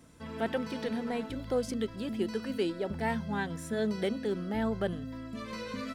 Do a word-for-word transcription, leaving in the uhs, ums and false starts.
Và trong chương trình hôm nay chúng tôi xin được giới thiệu tới quý vị giọng ca Hoàng Sơn đến từ Melbourne.